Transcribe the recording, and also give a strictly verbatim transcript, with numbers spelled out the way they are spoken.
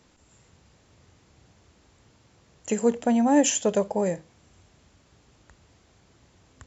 ты хоть понимаешь что такое